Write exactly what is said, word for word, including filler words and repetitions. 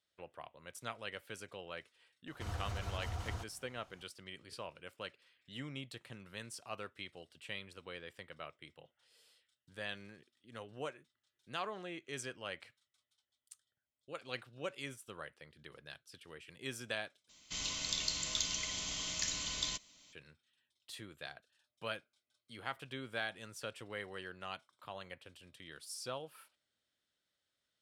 problem. It's not like a physical, like, you can come and, like, pick this thing up and just immediately solve it. If, like, you need to convince other people to change the way they think about people, then, you know, what, not only is it, like, what, like, what is the right thing to do in that situation? Is that to that? But you have to do that in such a way where you're not calling attention to yourself,